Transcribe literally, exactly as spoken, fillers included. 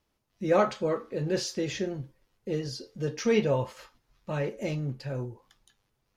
The artwork in this station is "The Trade-Off" by Eng Tow.